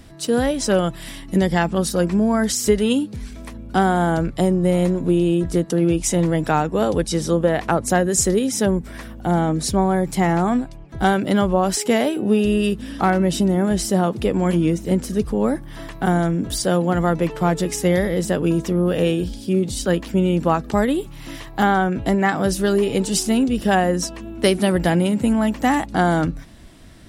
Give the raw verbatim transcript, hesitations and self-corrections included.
Chile, so in their capital, so like more city. Um, and then we did three weeks in Rancagua, which is a little bit outside the city, so um, smaller town. Um, in El Bosque, we, our mission there was to help get more youth into the Corps. Um, so one of our big projects there is that we threw a huge, like, community block party. Um, and that was really interesting because they've never done anything like that. Um,